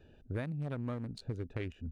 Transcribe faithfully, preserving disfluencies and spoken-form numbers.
Then he had a moment's hesitation.